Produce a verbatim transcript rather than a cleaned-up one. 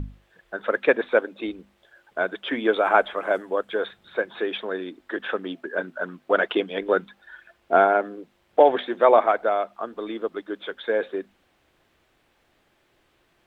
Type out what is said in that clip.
And for a kid of seventeen, uh, the two years I had for him were just sensationally good for me. And, and when I came to England, um, obviously Villa had uh, unbelievably good success. They'd